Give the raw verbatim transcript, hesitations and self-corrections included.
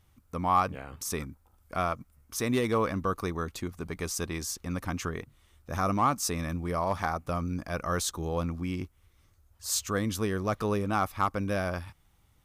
the mod yeah. scene. Uh, San Diego and Berkeley were two of the biggest cities in the country that had a mod scene, and we all had them at our school, and we strangely or luckily enough happened to